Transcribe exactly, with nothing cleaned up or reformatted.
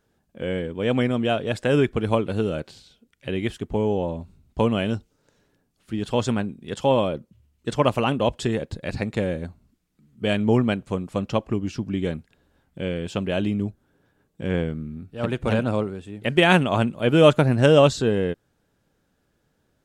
Øh, hvor jeg må indrømme, jeg, jeg er stadigvæk på det hold, der hedder, at, at A G F skal prøve, at, prøve noget andet. Fordi jeg tror simpelthen, jeg tror, jeg tror der er for langt op til, at, at han kan være en målmand for en, for en topklub i Superligaen, øh, som det er lige nu. Øh, jeg er jo han, lidt på et andet hold, vil jeg sige. Ja, det er han, og, han, og jeg ved også godt, han havde også... Øh,